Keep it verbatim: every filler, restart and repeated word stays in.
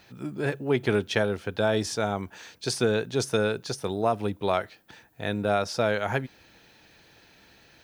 We could have chatted for days. Um, just a just a just a lovely bloke, and uh, so I hope.